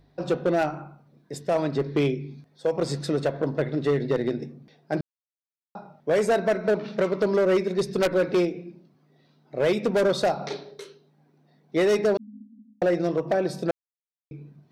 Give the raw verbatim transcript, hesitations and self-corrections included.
చొప్పున ఇస్తామని చెప్పి సూపర్ సిక్స్లో చెప్పడం ప్రకటన చేయడం జరిగింది. వైఎస్ఆర్ ప్రభుత్వంలో రైతులకు ఇస్తున్నటువంటి రైతు భరోసా ఏదైతే ఐదు వందల రూపాయలు ఇస్తున్న